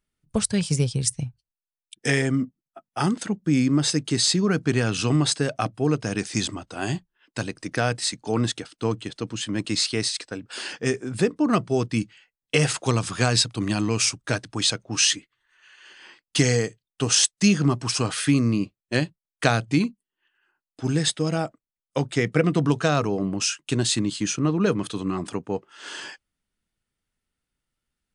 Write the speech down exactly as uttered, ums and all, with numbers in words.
Πώς το έχεις διαχειριστεί? Ε, άνθρωποι είμαστε και σίγουρα επηρεαζόμαστε από όλα τα ερεθίσματα, ε? τα λεκτικά, τις εικόνες και αυτό και αυτό που σημαίνει και οι σχέσεις κτλ. Ε, δεν μπορώ να πω ότι εύκολα βγάζεις από το μυαλό σου κάτι που έχεις ακούσει. Και το στίγμα που σου αφήνει ε, κάτι που λες τώρα, οκ, okay, πρέπει να τον μπλοκάρω όμως και να συνεχίσω να δουλεύω με αυτόν τον άνθρωπο.